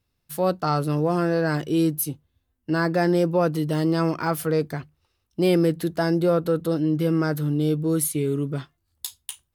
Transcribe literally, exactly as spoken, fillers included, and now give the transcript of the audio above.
four thousand one hundred eighty na-aga n'ebe ọdịda anyanwụ Afrịka, na-emetụta ndị ọtụtụ nde mmadụ n'ebe o si eruba.